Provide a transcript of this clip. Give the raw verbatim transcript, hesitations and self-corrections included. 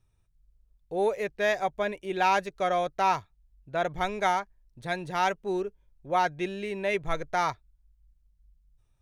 ओ एतय अपन इलाज करओताह, दरभङ्गा, झंझारपुर वा दिल्ली नहि भगताह।